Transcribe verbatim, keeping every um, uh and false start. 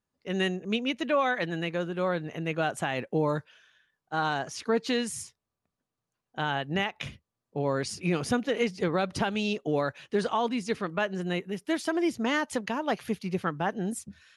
and then meet me at the door, and then they go to the door and, and they go outside. Or uh, scritches, uh, neck, or, you know, something is a rub tummy, or there's all these different buttons. And they, there's some of these mats have got like fifty different buttons.